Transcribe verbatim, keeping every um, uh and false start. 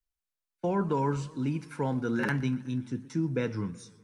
Four doors lead from the landing into two bedrooms.